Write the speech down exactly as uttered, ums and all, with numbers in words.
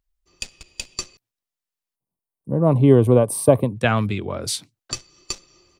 Right on here is where that second downbeat was.